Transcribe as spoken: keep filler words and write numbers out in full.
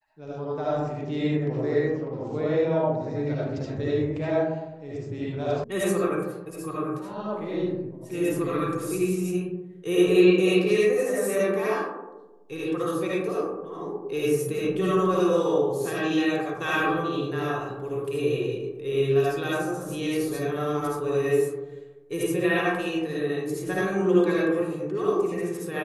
las bondades que tiene por dentro, por fuera, presenta la ficha técnica, este, las... Es correcto, es correcto. Ah, ok. Sí, es correcto, sí, sí, sí. El, el cliente se acerca, el prospecto, ¿no? Este, yo no puedo salir a captarlo ni nada, porque eh, las plazas así es, o sea, nada más puedes esperar a que entren. Si están en un local, por ejemplo, tienes que esperar